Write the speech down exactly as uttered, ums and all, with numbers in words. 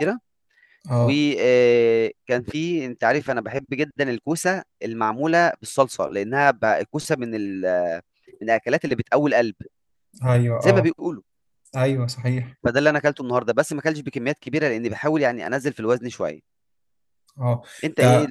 اه وكان في، انت عارف انا بحب جدا الكوسه المعموله بالصلصه، لانها ب- الكوسه من ال- من الاكلات اللي بتقوي القلب ايوه زي ما اه بيقولوا. ايوه صحيح. فده اللي انا اكلته النهارده، بس ما اكلتش بكميات كبيره لاني بحاول يعني انزل في الوزن شويه. اه انت ده ايه